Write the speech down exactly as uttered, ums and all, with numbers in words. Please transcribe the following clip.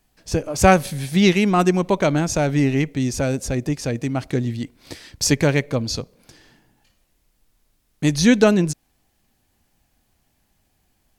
Ça, ça a viré, demandez-moi pas comment, ça a viré, puis ça, ça a été que ça a été Marc-Olivier. Puis c'est correct comme ça. Mais Dieu donne une